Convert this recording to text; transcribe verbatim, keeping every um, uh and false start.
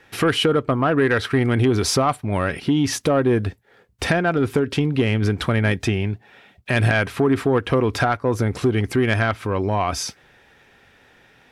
first showed up on my radar screen when he was a sophomore. He started ten out of the thirteen games in twenty nineteen and had forty-four total tackles, including three and a half for a loss.